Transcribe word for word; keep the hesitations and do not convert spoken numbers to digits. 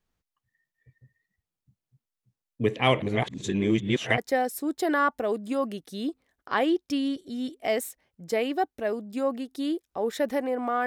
च सूचना प्रौद्योगिकी, आई टी ई एस्, जैव प्रौद्योगिकी, औषधनिर्माण